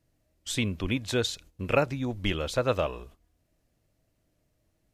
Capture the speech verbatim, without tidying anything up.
Sintonitzes Ràdio Vilassar de Dalt.